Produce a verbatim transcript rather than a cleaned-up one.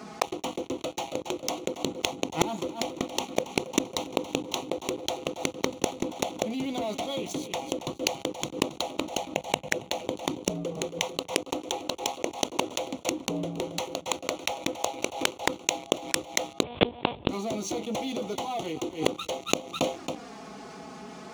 didn't even know I was close. I was on the second beat of the clave.